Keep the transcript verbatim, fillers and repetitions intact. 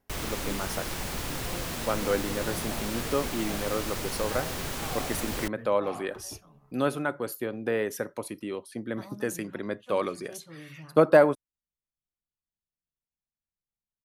es lo que más saca. Cuando el dinero es infinito y dinero es lo que sobra, porque se imprime todos los días. No es una cuestión de ser positivo, simplemente se imprime todos los días. Espero te haya